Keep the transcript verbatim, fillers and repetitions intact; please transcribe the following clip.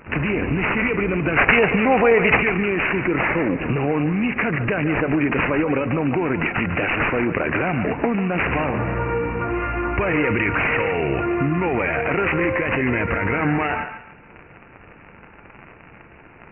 На серебряном дожде новое вечернее супершоу. Но он никогда не забудет о своем родном городе, ведь даже свою программу он назвал «Поребрик Шоу». Новая развлекательная программа